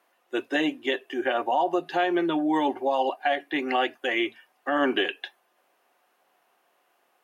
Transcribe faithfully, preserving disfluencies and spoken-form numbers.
that they get to have all the time in the world while acting like they earned it.